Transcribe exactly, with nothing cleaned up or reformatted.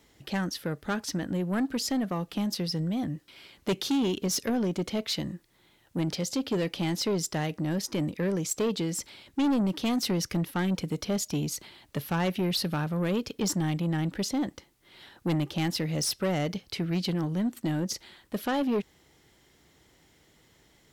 accounts for approximately one percent of all cancers in men. The key is early detection. When testicular cancer is diagnosed in the early stages, meaning the cancer is confined to the testes, the five-year survival rate is ninety-nine percent. When the cancer has spread to regional lymph nodes, the five-year